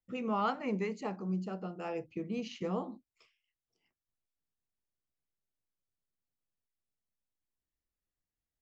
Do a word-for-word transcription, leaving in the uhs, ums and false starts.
Primo anno invece ha cominciato ad andare più liscio.